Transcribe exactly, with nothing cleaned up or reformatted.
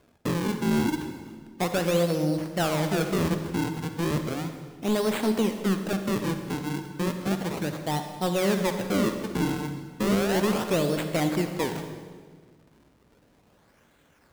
like was really dull. And there was something Christmas that, although very still was fancied food.